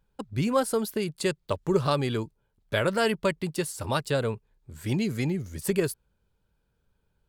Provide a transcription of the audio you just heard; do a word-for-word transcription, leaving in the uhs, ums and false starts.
బీమా సంస్థ ఇచ్చే తప్పుడు హామీలు, పెడదారి పట్టించే సమాచారం విని విని విసుగేస్తోంది.